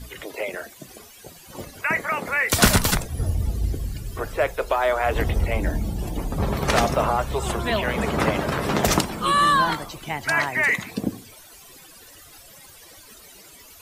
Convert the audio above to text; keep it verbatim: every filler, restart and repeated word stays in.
container. Sniper on place! Protect the biohazard container. Stop the hostiles from securing the container. You can run, but you can't hide.